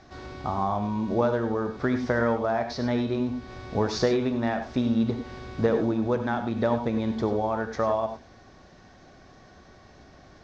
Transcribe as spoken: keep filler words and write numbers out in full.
Um, whether we're pre-farrow vaccinating, we're saving that feed that we would not be dumping into a water trough.